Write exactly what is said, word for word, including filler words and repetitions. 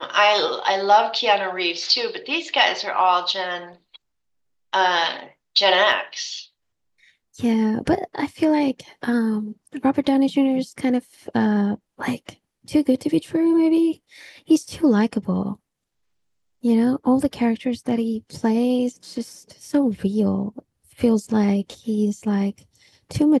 I I love Keanu Reeves too, but these guys are all Gen uh Gen X. Yeah, but I feel like um Robert Downey Junior is kind of uh like too good to be true, maybe. He's too likable. You know, all the characters that he plays just so real. Feels like he's like too